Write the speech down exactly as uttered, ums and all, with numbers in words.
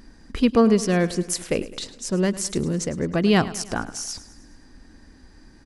People deserves its fate, so let's do as everybody else does.